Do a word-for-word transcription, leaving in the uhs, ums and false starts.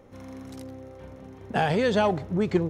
Now here's how we can